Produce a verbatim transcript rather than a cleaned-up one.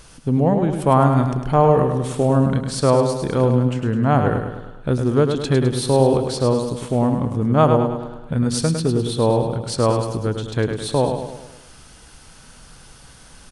The more we find that the power of the form excels the elementary matter, as the vegetative soul excels the form of the metal, and the sensitive soul excels the vegetative soul.